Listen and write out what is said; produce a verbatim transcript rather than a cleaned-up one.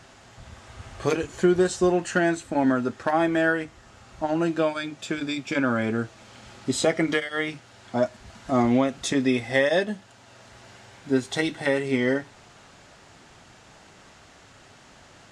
put it through this little transformer, the primary only going to the generator. The secondary I um, went to the head, this tape head here,